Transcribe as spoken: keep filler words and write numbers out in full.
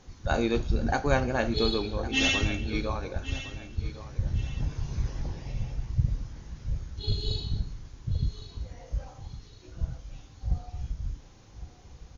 Tại vì tôi đã quen cái này thì tôi dùng thôi, thì chẳng có gì lý do gì cả.